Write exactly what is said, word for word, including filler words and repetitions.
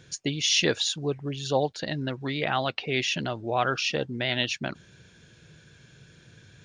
These shifts would result in the reallocation of watershed management.